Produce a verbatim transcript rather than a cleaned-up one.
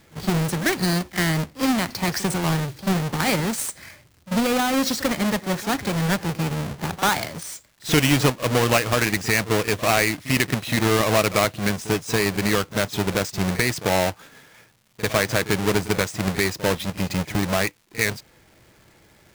humans have written, and in that text is a lot of human bias, the A I is just going to end up reflecting and replicating that bias. So to use a, a more lighthearted example, if I feed a computer a lot of documents that say the New York Mets are the best team in baseball, if I type in what is the best team in baseball, G P T three might answer